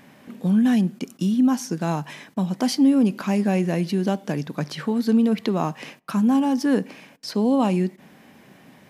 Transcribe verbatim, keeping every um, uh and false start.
オンラインって言いますが、まあ、私のように海外在住だったりとか地方住みの人は必ずそうは言っ